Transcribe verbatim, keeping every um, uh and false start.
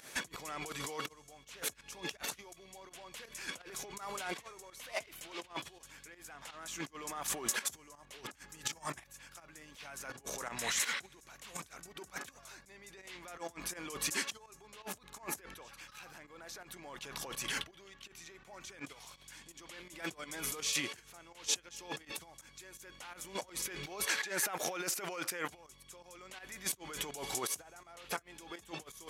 میخونم بادیگارد رو بانکت چون که خیابون ما رو وانتد ولی خب معمولا کارو بار سیف ولو من پر ریزم همشون جلو من فولد سولو هم بود میجامت قبل اینکه ازت بخورم مشت بود و پتون در بود و پتون نمیده این ور آنتن لاتی یه آلبوم لاف بود کانسپتات خدنگا نشن تو مارکت خاطی بودوید که تیجی پانچ انداخت اینجا بهم میگن دایمنز داشتی فنا عاشق شابیتام جنست ارزون آیست باز جنسم خالص والتر وایت تا حالا ندیدی صبح تو با کس زدم برات همین دو بیت تو با